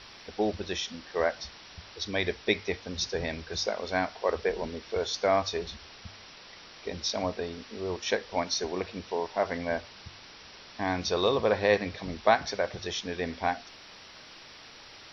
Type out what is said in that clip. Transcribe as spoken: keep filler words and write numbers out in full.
the ball position correct has made a big difference to him, because that was out quite a bit when we first started. Again, some of the real checkpoints that we're looking for, having the hands a little bit ahead and coming back to that position at impact.